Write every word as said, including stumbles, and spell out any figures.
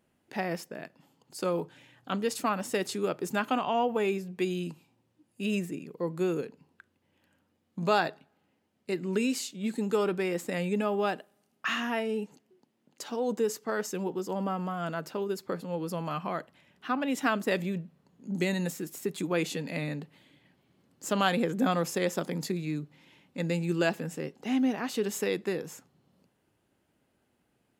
past that. So I'm just trying to set you up. It's not going to always be easy or good, but at least you can go to bed saying, you know what? I told this person what was on my mind. I told this person what was on my heart. How many times have you been in a situation and somebody has done or said something to you, and then you left and said, damn it, I should have said this.